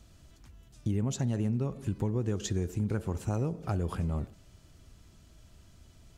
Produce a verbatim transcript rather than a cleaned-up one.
Iremos añadiendo el polvo de óxido de zinc reforzado al eugenol.